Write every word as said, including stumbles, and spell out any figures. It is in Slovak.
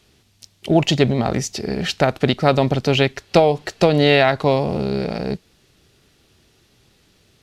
určite by mal ísť štát príkladom, pretože kto, kto nie je ako